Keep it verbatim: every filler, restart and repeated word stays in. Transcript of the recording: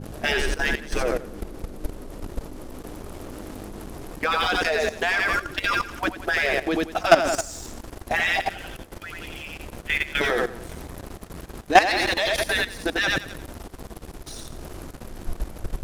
as they deserve. God has never dealt with man, with us, as we deserve. That is in essence the definition